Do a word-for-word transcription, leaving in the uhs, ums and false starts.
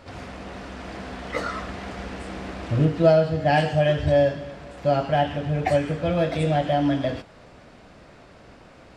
ઋતુ આવે છે, ઝાડ ફળે છે, તો આપણે આટલો ફેરો પલટો કરવો તે માટે આ મંડપ